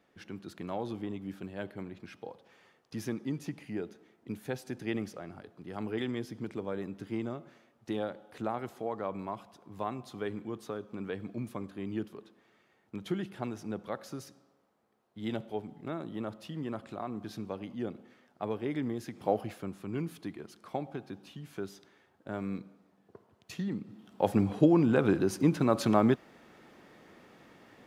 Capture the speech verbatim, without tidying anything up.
stimmt es genauso wenig wie für den herkömmlichen Sport. Die sind integriert in feste Trainingseinheiten. Die haben regelmäßig mittlerweile einen Trainer, der klare Vorgaben macht, wann, zu welchen Uhrzeiten, in welchem Umfang trainiert wird. Natürlich kann es in der Praxis je nach, ne, je nach Team, je nach Clan ein bisschen variieren. Aber regelmäßig brauche ich für ein vernünftiges, kompetitives ähm, Team auf einem hohen Level, das international mit